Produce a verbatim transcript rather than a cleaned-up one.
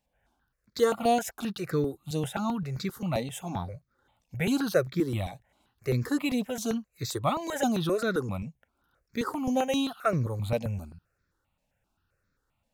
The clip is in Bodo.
त्यागराज कृतिखौ जौसाङाव दिन्थिफुंनाय समाव बे रोजाबगिरिया देंखोगिरिफोरजों एसेबां मोजाङै ज' जादोंमोन, बेखौ नुनानै आं रंजादोंमोन।